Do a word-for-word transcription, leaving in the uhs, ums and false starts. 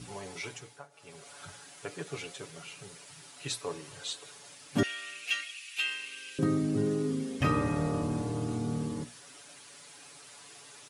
w moim życiu takim, jakie to życie w naszej historii jest.